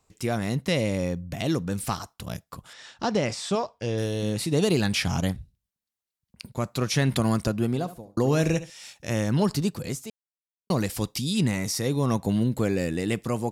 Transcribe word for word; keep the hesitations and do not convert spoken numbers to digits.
effettivamente bello, ben fatto, ecco. Adesso eh, si deve rilanciare. quattrocentonovantaduemila follower, eh, molti di questi le fotine, seguono comunque le, le, le provocazioni